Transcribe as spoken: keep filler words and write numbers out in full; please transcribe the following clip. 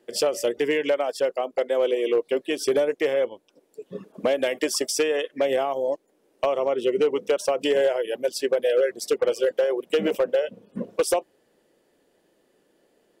अच्छा सर्टिफिकेट लेना, अच्छा काम करने वाले ये लोग, क्योंकि सीनियरिटी है। मैं छियानवे से मैं यहाँ हूँ और हमारे जगदेव गुत्तर साहब भी है, एमएलसी बने हुए, डिस्ट्रिक्ट प्रेसिडेंट है, उनके भी फंड है, तो सब